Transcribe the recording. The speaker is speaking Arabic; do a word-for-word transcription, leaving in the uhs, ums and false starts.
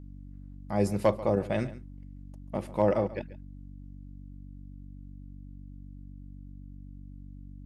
عايز نفكر، فاهم، افكار او كده.